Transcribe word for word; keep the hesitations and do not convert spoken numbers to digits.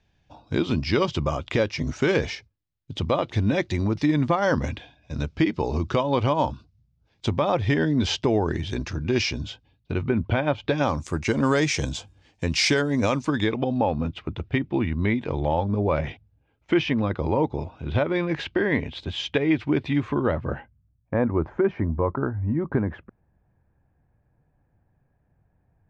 isn't just about catching fish. It's about connecting with the environment and the people who call it home. It's about hearing the stories and traditions that have been passed down for generations and sharing unforgettable moments with the people you meet along the way. Fishing like a local is having an experience that stays with you forever. And with Fishing Booker, you can experience